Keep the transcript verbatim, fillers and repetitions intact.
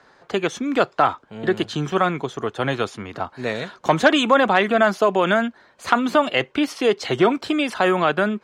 택에 숨겼다 이렇게 진술한 것으로 전해졌습니다. 네. 검찰이 이번에 발견한 서버는 삼성 에피스의 재경팀이 사용하던